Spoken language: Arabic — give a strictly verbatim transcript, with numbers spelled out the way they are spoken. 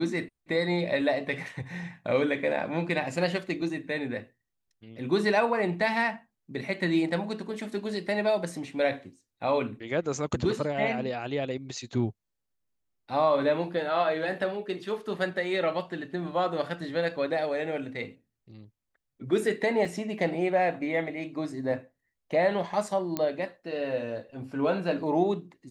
الجزء الثاني لا انت اقول لك انا ممكن، اصل انا شفت الجزء الثاني ده. مم. الجزء الاول انتهى بالحته دي، انت ممكن تكون شفت الجزء الثاني بقى بس مش مركز. هقول لك. بجد اصلا كنت الجزء بتفرج عليه الثاني عليه على ام بي سي اتنين. اه ده ممكن، اه يبقى انت ممكن شفته، فانت ايه ربطت الاتنين ببعض وما خدتش بالك هو ده اولاني ولا تاني. مم. الجزء التاني يا سيدي كان ايه بقى بيعمل ايه الجزء ده؟ كانوا حصل جت آه، انفلونزا القرود